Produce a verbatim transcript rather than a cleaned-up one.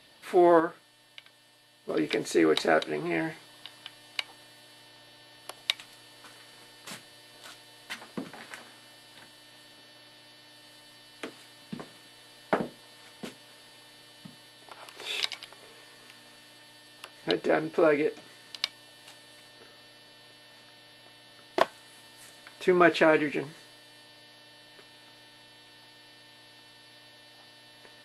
for, well, you can see what's happening here. I had to unplug it. Too much hydrogen.